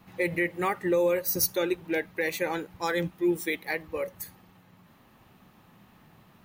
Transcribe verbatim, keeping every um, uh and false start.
It did not lower systolic blood pressure or improve weight at birth.